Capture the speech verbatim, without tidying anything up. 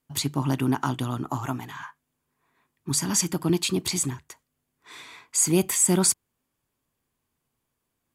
při pohledu na Aldolon ohromená. Musela si to konečně přiznat. Svět se roz...